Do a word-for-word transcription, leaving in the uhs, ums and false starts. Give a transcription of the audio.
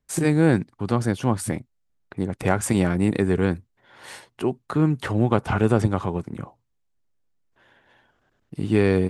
학생은 고등학생, 중학생, 그러니까 대학생이 아닌 애들은 조금 경우가 다르다 생각하거든요. 이게